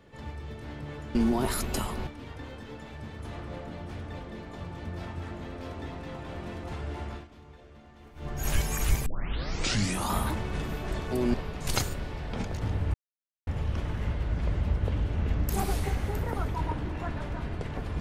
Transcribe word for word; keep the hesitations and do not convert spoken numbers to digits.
Muerto. Un...